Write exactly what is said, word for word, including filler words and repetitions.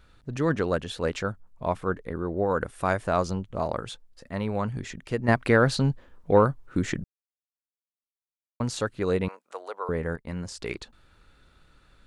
The Georgia legislature offered a reward of five thousand dollars to anyone who should kidnap Garrison or who should circulating the Liberator in the state.